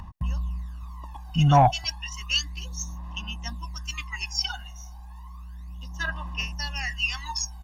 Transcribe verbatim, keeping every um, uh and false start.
que no, no tiene precedentes y ni tampoco tiene proyecciones. Es algo que estaba, digamos,